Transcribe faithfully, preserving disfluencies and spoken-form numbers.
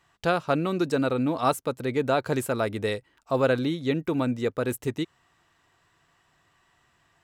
ಹನ್ನೊಂದು ಜನರನ್ನು ಆಸ್ಪತ್ರೆಗೆ ದಾಖಲಿಸಲಾಗಿದೆ, ಅವರಲ್ಲಿ ಎಂಟು ಮಂದಿಯ ಪರಿಸ್ಥಿತಿ